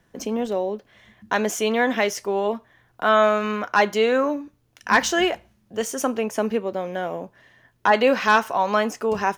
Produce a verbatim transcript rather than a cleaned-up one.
eighteen years old. I'm a senior in high school. Um, I do, actually, this is something some people don't know. I do half online school, half